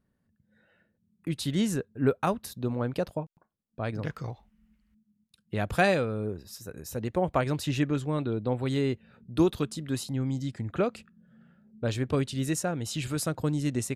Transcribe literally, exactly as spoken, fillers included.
utilise le out de mon M K trois, par exemple. D'accord. Et après, euh, ça, ça dépend. Par exemple, si j'ai besoin de, d'envoyer d'autres types de signaux MIDI qu'une cloque, bah, je ne vais pas utiliser ça. Mais si je veux synchroniser des séquences,